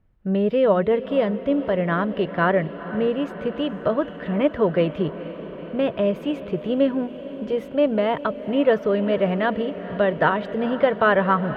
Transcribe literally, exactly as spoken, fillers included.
मेरे ऑर्डर के अंतिम परिणाम के कारण मेरी स्थिति बहुत घृणित हो गई थी। मैं ऐसी स्थिति में हूँ जिसमें मैं अपनी रसोई में रहना भी बर्दाश्त नहीं कर पा रहा हूँ।